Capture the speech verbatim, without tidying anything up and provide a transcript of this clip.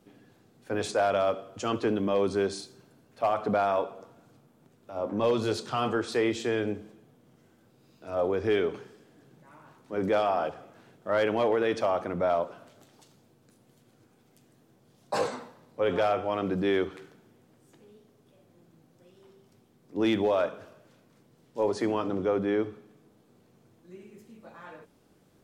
Finished that up, jumped into Moses, talked about uh, Moses' conversation uh, with who? God. With God. All right, and what were they talking about? What did God want him to do? Speak and lead. Lead what? What was he wanting them to go do? Lead his people out of